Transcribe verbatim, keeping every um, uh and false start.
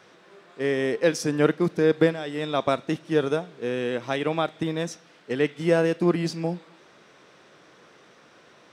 Eh, el señor que ustedes ven ahí en la parte izquierda, eh, Jairo Martínez, él es guía de turismo.